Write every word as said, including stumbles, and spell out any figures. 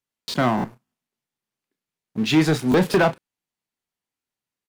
stone. And Jesus lifted up